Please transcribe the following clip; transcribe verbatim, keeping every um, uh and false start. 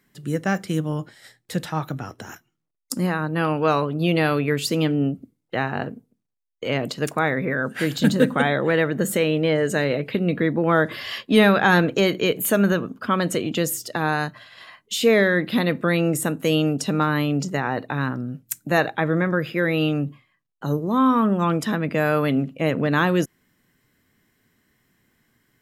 to be at that table to talk about that. Yeah, no, well, you know, you're singing uh, yeah, to the choir here, preaching to the choir, whatever the saying is. I, I couldn't agree more. You know, um, it, it some of the comments that you just uh, shared kind of bring something to mind that um, that I remember hearing a long, long time ago, and, and when I was